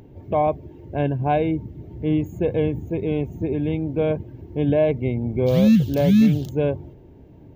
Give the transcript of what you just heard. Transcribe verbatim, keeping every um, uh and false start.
top and high is, is, is ceiling uh, legging uh, leggings. Uh,